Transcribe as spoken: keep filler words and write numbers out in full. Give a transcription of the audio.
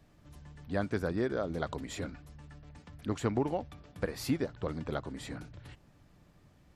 Y antes de ayer al de la Comisión. Luxemburgo preside actualmente la Comisión.